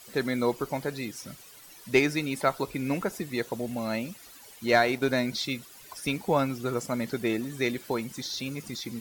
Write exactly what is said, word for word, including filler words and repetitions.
terminou por conta disso. Desde o início ela falou que nunca se via como mãe. E aí durante cinco anos do relacionamento deles, ele foi insistindo, insistindo,